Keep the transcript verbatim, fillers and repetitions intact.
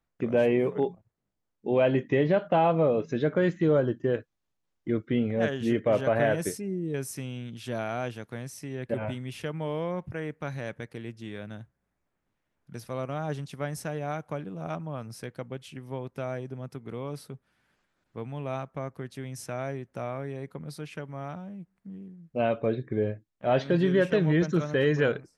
Que Eu acho que daí foi. o, o L T já tava. Você já conhecia o L T e o Pin antes É, de ir j- pra, já pra rap? conheci, assim, já, já conhecia, que o Pim Já. me chamou pra ir pra rap aquele dia, né? Eles falaram, ah, a gente vai ensaiar, colhe lá, mano, você acabou de voltar aí do Mato Grosso, vamos lá pra curtir o ensaio e tal, e aí começou a chamar, e, e Ah, pode crer. Eu acho aí que um eu dia ele devia ter chamou pra visto entrar no vocês. Eu, Tubarões.